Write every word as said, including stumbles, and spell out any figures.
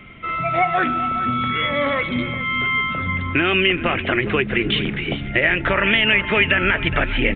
Non mi importano i tuoi principi, e ancor meno i tuoi dannati pazienti.